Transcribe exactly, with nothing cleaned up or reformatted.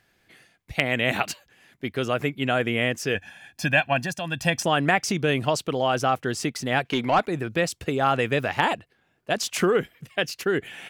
pan out? Because I think you know the answer to that one. Just on the text line, Maxi being hospitalised after a six and out gig might be the best P R they've ever had. That's true. That's true.